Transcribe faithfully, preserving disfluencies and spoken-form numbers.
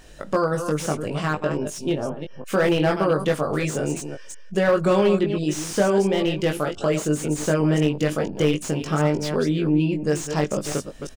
birth or something happens, you know, for any number of different reasons, there are going to be so many different places and so many different dates and times where you need this type of su-